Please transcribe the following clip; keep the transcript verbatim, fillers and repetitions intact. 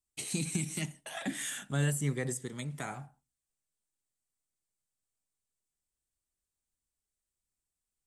Mas assim, eu quero experimentar.